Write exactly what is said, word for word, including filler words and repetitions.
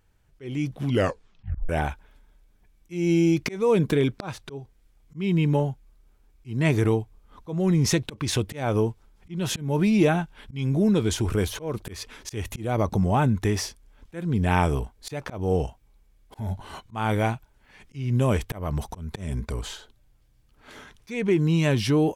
película y quedó entre el pasto, mínimo y negro, como un insecto pisoteado, y no se movía, ninguno de sus resortes se estiraba como antes. Terminado, se acabó. Oh, Maga, y no estábamos contentos. ¿Qué venía yo